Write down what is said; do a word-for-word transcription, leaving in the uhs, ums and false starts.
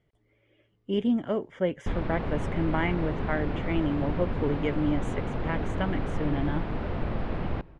Eating oat flakes for breakfast combined with hard training will hopefully give me a six-pack stomach soon enough.